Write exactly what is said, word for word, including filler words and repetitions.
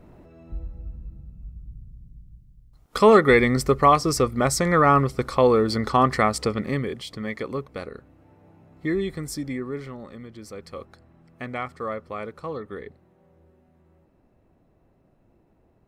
Color grading is the process of messing around with the colors and contrast of an image to make it look better. Here you can see the original images I took, and after I applied a color grade.